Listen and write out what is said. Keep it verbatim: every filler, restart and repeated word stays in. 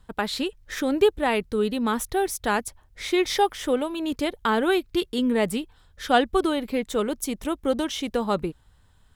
পাশাপাশি সন্দীপ রায়ের তৈরি মাস্টার্স টাচ শীর্ষক ষোলো মিনিটের আরও একটি ইংরাজি স্বল্পদৈর্ঘ্যের চলচ্চিত্র প্রদর্শিত হবে।